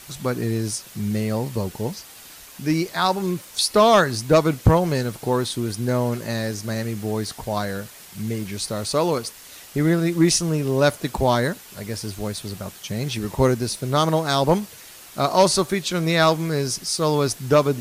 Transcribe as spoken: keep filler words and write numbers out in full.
but it is male vocals. The album stars David Perlman, of course, who is known as Miami Boys Choir major star soloist. He really recently left the choir. I guess his voice was about to change. He recorded this phenomenal album. Uh, also featured on the album is soloist David